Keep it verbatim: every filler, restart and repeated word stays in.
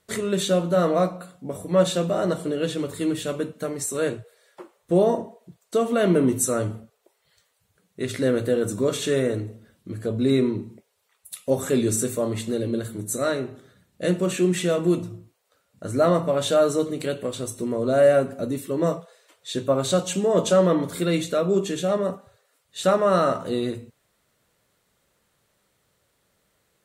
התחילו לשעבדם, רק בחומש הבא אנחנו נראה שמתחילים לשעבד את עם ישראל. פה טוב להם במצרים. יש להם את ארץ גושן, מקבלים אוכל יוסף המשנה למלך מצרים, אין פה שום שעבוד. אז למה הפרשה הזאת נקראת פרשה סתומה? אולי היה עדיף לומר שפרשת שמות, שם מתחיל ההשתעבוד, ששם, שם, אה,